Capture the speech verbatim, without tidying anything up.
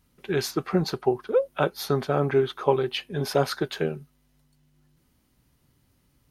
is the principal at Saint Andrew's College in Saskatoon.